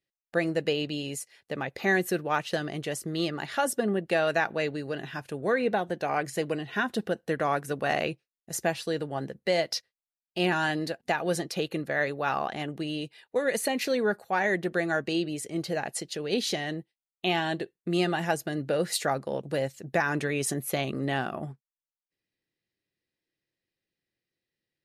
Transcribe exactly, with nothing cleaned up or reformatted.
bring the babies, that my parents would watch them, and just me and my husband would go. That way we wouldn't have to worry about the dogs. They wouldn't have to put their dogs away, especially the one that bit. And that wasn't taken very well. And we were essentially required to bring our babies into that situation. And me and my husband both struggled with boundaries and saying no.